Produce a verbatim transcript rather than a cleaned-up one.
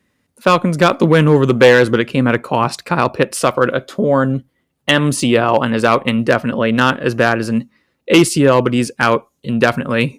The Falcons got the win over the Bears, but it came at a cost. Kyle Pitts suffered a torn M C L and is out indefinitely. Not as bad as an A C L, but he's out indefinitely.